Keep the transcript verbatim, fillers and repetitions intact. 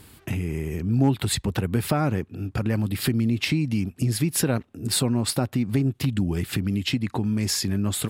Eh, molto si potrebbe fare. Parliamo di femminicidi. In Svizzera sono stati ventidue i femminicidi commessi nel nostro